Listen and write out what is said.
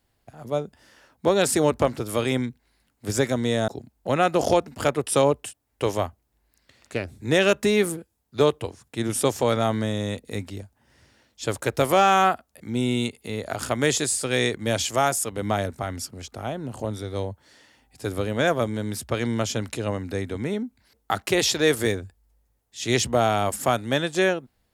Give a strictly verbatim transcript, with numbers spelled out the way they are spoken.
אבל בואו נשים עוד פעם את הדברים, וזה גם יהיה... עונה דוחות מבחינת הוצאות טובה. כן. נרטיב לא טוב, כאילו סוף העולם אה, הגיע. עכשיו, כתבה מה-חמש עשרה, מה-שבעה עשר במאי אלפיים עשרים ושתיים, נכון, זה לא את הדברים האלה, אבל המספרים ממה שאני מכיר הם די דומים. הקש לבל שיש בפאנד מנג'ר,